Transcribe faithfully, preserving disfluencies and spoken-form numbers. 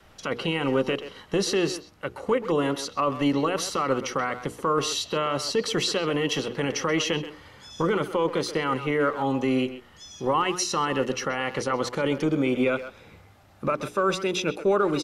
I can with it. This is a quick glimpse of the left side of the track, the first uh, six or seven inches of penetration. We're going to focus down here on the right side of the track as I was cutting through the media. About the first inch and a quarter, we